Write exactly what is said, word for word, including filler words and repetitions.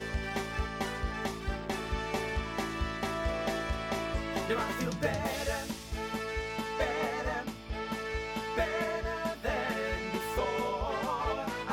They wanna feel better, better, better than